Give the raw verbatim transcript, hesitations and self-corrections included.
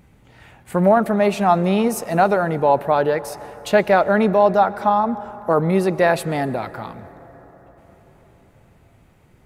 For more information on these and other Ernie Ball projects, check out ernie ball dot com or music dash man dot com.